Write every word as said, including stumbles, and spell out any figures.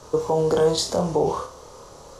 tocou um grande tambor.